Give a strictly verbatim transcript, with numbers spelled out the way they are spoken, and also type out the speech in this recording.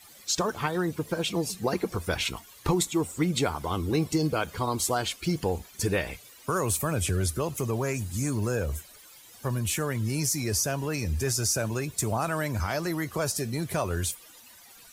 Start hiring professionals like a professional. Post your free job on linkedin.com slash people today. Burrow's furniture is built for the way you live. From ensuring easy assembly and disassembly to honoring highly requested new colors,